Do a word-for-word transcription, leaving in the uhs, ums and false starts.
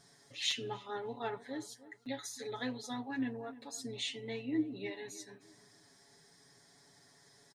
Mi kecmeɣ ɣer uɣerbaz, lliɣ selleɣ i uẓawan n waṭas n yicennayen gar-asen.